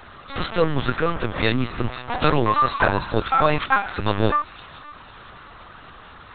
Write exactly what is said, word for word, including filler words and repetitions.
кто стал музыкантом-пианистом второго состава Hot Five самого